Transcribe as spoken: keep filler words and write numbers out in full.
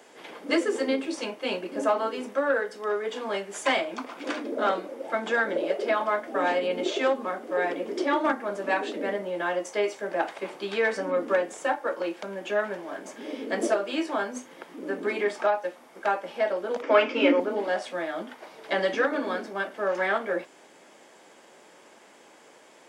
This is an interesting thing because although these birds were originally the same um, from Germany, a tail-marked variety and a shield-marked variety, the tail-marked ones have actually been in the United States for about fifty years and were bred separately from the German ones. And so these ones, the breeders got the, got the head a little pointy and a little less round, and the German ones went for a rounder